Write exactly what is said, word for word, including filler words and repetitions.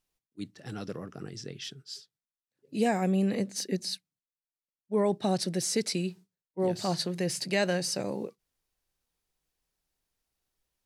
with another organizations? Yeah, I mean, it's it's we're all part of the city. We're yes. all part of this together. So